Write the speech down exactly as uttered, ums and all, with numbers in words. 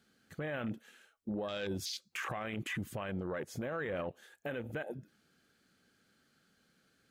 command was trying to find the right scenario. And event-